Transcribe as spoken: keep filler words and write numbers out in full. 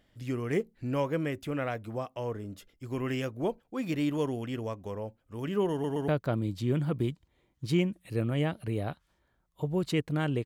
thiũrũrĩ no gemetio na rangi wa orange igũrũ rĩaguo ũigĩrĩirwo rũũri rwa ngoro rũũri rũrũ kami jion habij jin renoya ria obo chetna